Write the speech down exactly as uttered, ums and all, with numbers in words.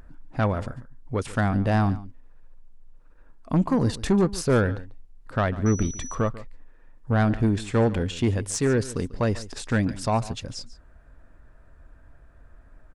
however, was frowned down. "Uncle is too absurd," cried Ruby to Crook, round whose shoulders she had seriously placed a string of sausages.